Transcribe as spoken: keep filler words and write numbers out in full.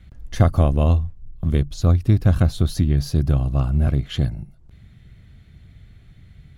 چکاوا، وبسایت تخصصی صدا و نریشن.